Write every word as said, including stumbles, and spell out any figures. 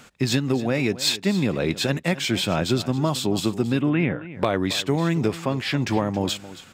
is in the way it stimulates and exercises the muscles of the middle ear by restoring the function to our most